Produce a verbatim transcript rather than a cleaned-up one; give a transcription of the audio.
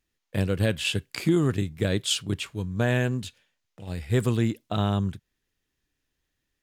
and it had security gates which were manned by heavily armed